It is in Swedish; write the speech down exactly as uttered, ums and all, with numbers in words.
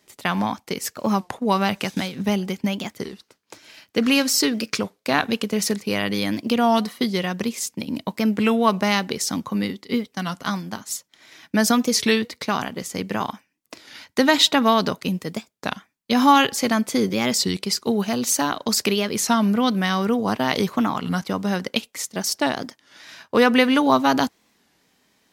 dramatisk och har påverkat mig väldigt negativt. Det blev sugklocka, vilket resulterade i en grad fyra bristning och en blå bebis som kom ut utan att andas, men som till slut klarade sig bra. Det värsta var dock inte detta. Jag har sedan tidigare psykisk ohälsa och skrev i samråd med Aurora i journalen att jag behövde extra stöd. Och jag blev lovad att